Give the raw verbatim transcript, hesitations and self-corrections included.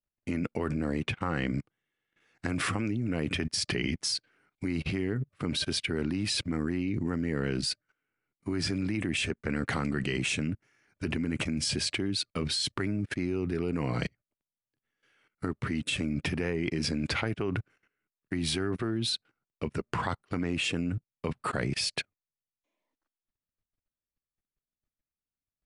in ordinary time. And from the United States, we hear from Sister Elise Marie Ramirez, who is in leadership in her congregation, the Dominican Sisters of Springfield, Illinois. Her preaching today is entitled, Preservers of the Proclamation of Christ.